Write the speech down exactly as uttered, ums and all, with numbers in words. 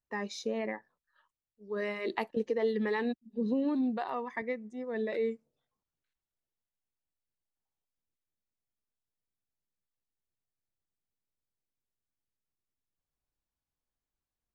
بتاع الشارع، والاكل كده اللي ملان دهون بقى وحاجات دي، ولا ايه؟